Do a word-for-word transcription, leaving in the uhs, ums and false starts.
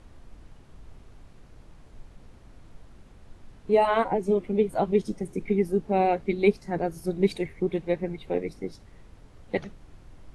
Ja, also für mich ist auch wichtig, dass die Küche super viel Licht hat, also so lichtdurchflutet wäre für mich voll wichtig. Ich hätte